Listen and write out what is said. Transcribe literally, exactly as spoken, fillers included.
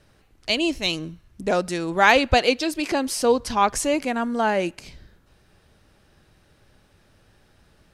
anything they'll do, right? But it just becomes so toxic, and I'm like,